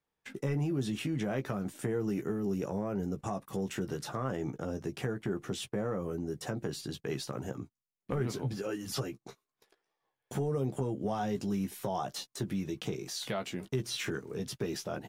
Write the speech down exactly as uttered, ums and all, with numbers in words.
And he was a huge icon fairly early on in the pop culture of the time. Uh, the character of Prospero in The Tempest is based on him. Or it's, it's like, quote unquote, widely thought to be the case. Got you. It's true. It's based on